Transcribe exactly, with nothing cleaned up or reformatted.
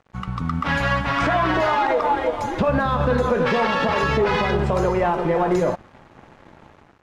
Some boy, turn off the little jump and thing and sound that we are playing. What do you?